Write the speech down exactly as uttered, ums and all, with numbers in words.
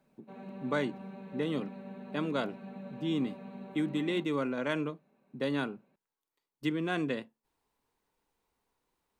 mbay leñol ɗemgal diine iwde leydi walla rendo dañal jibinande